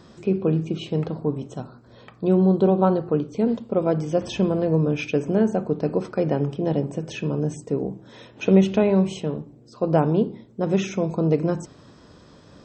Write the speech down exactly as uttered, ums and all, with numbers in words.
Policji w Świętochłowicach. Nieumundurowany policjant prowadzi zatrzymanego mężczyznę zakutego w kajdanki na ręce trzymane z tyłu. Przemieszczają się schodami na wyższą kondygnację.